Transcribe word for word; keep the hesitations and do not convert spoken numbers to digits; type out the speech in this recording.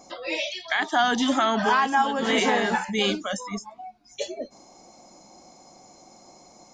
I told you, homeboy. I know what you said. Being persistent.